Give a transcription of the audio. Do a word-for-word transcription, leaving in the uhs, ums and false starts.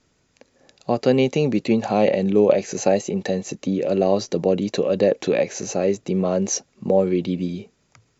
alternating between high and low exercise intensity allows the body to adapt to exercise demands more readily